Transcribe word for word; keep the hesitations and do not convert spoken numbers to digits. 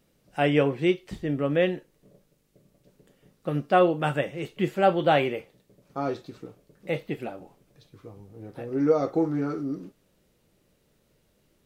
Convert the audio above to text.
ha llegit simplement contau, más bé, estiflavo d'aire. Ah, estifla. Estiflavo. Estiflavo. Eh. A come